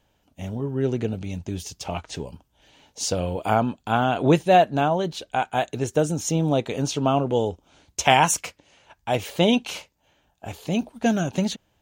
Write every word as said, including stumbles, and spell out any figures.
and we're really going to be enthused to talk to him. So um, uh, with that knowledge, I, I, this doesn't seem like an insurmountable task. I think, I think we're gonna things.